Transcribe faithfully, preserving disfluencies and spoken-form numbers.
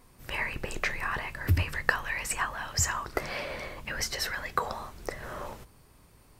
very patriotic. Her favorite color is yellow, so it was just really cool.